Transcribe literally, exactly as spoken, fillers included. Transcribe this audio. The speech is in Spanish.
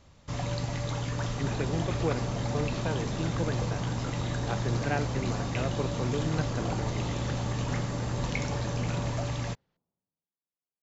El segundo cuerpo consta de cinco ventanas, la central enmarcada por columnas salomónicas.